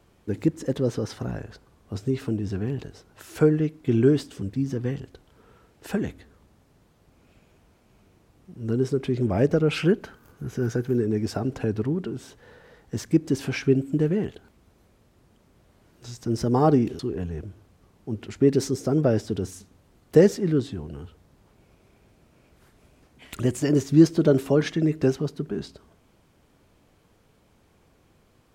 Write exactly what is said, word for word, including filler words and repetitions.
Da gibt es etwas, was frei ist, was nicht von dieser Welt ist. Völlig gelöst von dieser Welt. Völlig. Und dann ist natürlich ein weiterer Schritt, dass er sagt, wenn er in der Gesamtheit ruht, ist, es gibt das Verschwinden der Welt. Das ist dann Samadhi zu erleben. Und spätestens dann weißt du, dass das Illusion ist. Letzten Endes wirst du dann vollständig das, was du bist.